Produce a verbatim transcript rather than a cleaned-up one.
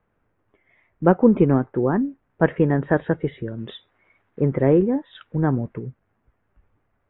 Va continuar actuant per finançar-se aficions, entre elles una moto.